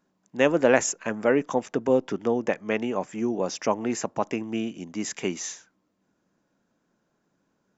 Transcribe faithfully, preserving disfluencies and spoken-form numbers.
Nevertheless, I'm very comfortable to know that many of you were strongly supporting me in this case.